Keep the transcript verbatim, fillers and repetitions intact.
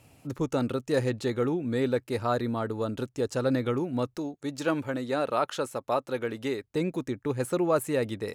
ಅದ್ಭುತ ನೃತ್ಯ ಹೆಜ್ಜೆಗಳು, ಮೇಲಕ್ಕೆ ಹಾರಿ ಮಾಡುವ ನೃತ್ಯ ಚಲನೆಗಳು ಮತ್ತು ವಿಜೃಂಭಣೆಯ ರಾಕ್ಷಸ ಪಾತ್ರಗಳಿಗೆ ತೆಂಕುತಿಟ್ಟು ಹೆಸರುವಾಸಿಯಾಗಿದೆ.